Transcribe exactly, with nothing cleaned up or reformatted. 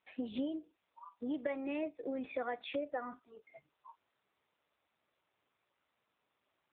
ville libanaise où il sera tué par un sniper.